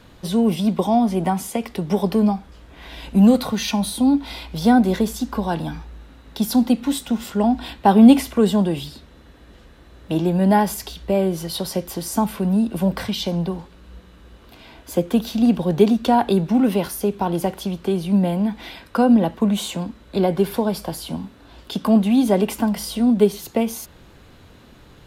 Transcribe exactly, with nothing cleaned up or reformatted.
d'oiseaux vibrants et d'insectes bourdonnants. Une autre chanson vient des récits coralliens, qui sont époustouflants par une explosion de vie. Mais les menaces qui pèsent sur cette symphonie vont crescendo. Cet équilibre délicat est bouleversé par les activités humaines comme la pollution et la déforestation, qui conduisent à l'extinction d'espèces